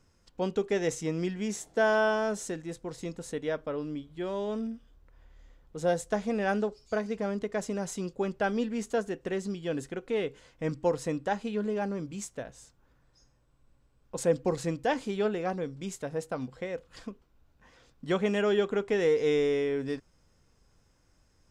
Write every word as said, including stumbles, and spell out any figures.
Pon tú que de cien mil vistas, el diez por ciento sería para un millón. O sea, está generando prácticamente casi unas cincuenta mil vistas de tres millones. Creo que en porcentaje yo le gano en vistas. O sea, en porcentaje yo le gano en vistas a esta mujer. Yo genero, yo creo que de... Eh, de